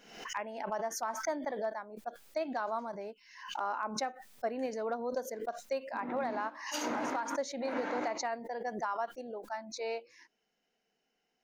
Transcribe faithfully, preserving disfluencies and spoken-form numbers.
आणि आबादा स्वास्थ्य अंतर्गत आम्ही प्रत्येक गावामध्ये आमच्या परीने जेवढं होत असेल प्रत्येक आठवड्याला स्वास्थ्य शिबिर घेतो. त्याच्या अंतर्गत गावातील लोकांचे